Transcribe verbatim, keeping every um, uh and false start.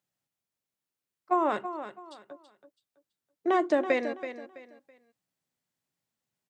ก็ น่าจะเป็น